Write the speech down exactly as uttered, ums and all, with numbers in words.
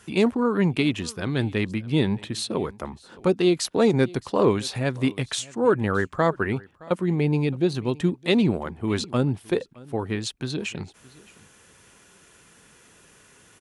The emperor engages them and they begin to sew with them, but they explain that the clothes have the extraordinary property of remaining invisible to anyone who is unfit for his position.